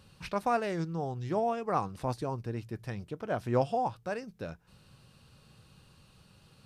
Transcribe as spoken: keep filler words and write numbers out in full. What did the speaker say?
I första fall är ju någon jag ibland, fast jag inte riktigt tänker på det. För jag hatar inte.